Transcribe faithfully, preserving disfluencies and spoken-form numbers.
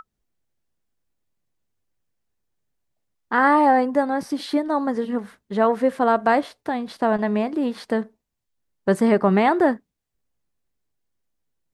Ah, eu ainda não assisti não, mas eu já, já ouvi falar bastante, estava na minha lista. Você recomenda?